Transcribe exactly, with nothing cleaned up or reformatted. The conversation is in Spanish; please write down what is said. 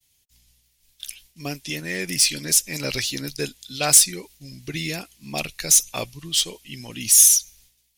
Mantiene ediciones en las regiones del Lacio, Umbría, Marcas, Abruzzo y Molise.